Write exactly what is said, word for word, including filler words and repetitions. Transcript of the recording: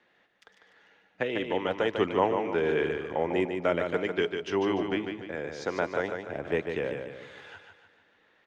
Hey, bon matin tout le monde. Euh, on est dans la chronique de Joey Aubé euh, ce matin avec euh,